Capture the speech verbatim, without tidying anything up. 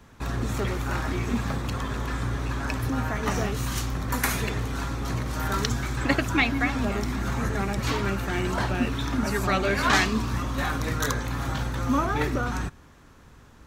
He's so good. That's my friend. He's not actually my friend, but he's your brother's friend. My